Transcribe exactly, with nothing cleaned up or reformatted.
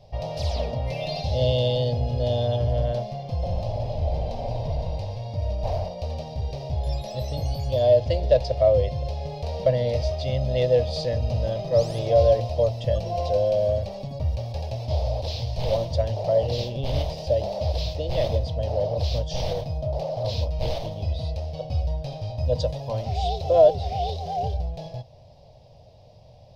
And uh, I think yeah, I think that's about it. Japanese gym leaders and uh, probably other important uh, one-time fighters. I think against my rivals, not sure how much if he used lots of points, but